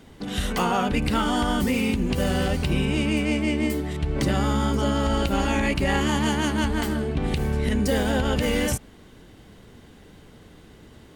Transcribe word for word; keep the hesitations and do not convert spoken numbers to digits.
are becoming the kingdom of our God and of His